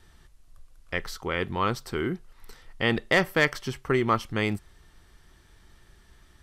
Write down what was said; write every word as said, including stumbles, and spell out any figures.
x squared minus two. And fx just pretty much means